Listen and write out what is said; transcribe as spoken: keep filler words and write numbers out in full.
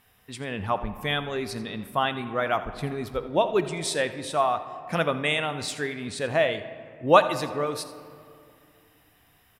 management and helping families and, and finding right opportunities. But what would you say if you saw kind of a man on the street and you said, hey, what is a gross